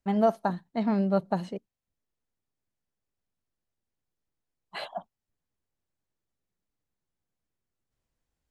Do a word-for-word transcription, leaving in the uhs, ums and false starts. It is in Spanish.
Mendoza, es Mendoza, sí.